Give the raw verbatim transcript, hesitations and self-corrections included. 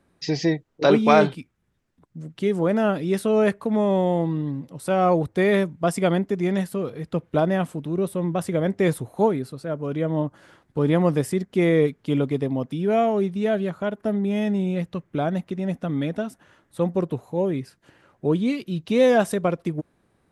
Sí, sí, tal Oye, cual. qué, qué buena. Y eso es como, mm, o sea, ustedes básicamente tienen eso- estos planes a futuro, son básicamente de sus hobbies. O sea, podríamos, podríamos decir que, que lo que te motiva hoy día a viajar también y estos planes que tienes, estas metas, son por tus hobbies. Oye, ¿y qué hace particular?